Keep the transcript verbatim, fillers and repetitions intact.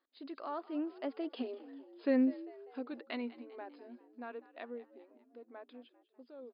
She took all things as they came, since how could anything matter now that everything that mattered was over?